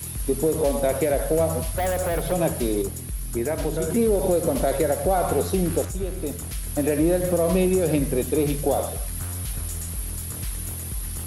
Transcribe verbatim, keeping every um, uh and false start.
que puede contagiar a cuatro. Cada persona que, que da positivo puede contagiar a cuatro, cinco, siete. En realidad el promedio es entre tres y cuatro.